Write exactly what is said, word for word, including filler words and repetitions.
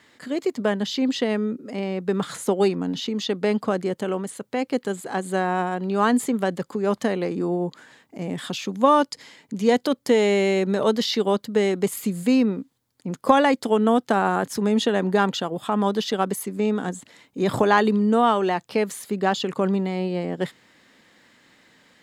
קריטית באנשים שהם אה, במחסורים, אנשים שבין כה הדיאטה לא מספקת, אז, אז הניואנסים והדקויות האלה יהיו אה, חשובות. דיאטות אה, מאוד עשירות ב- בסיבים, עם כל היתרונות העצומים שלהם גם, כשארוחה מאוד עשירה בסיבים, אז היא יכולה למנוע או לעכב ספיגה של כל מיני רכיבים.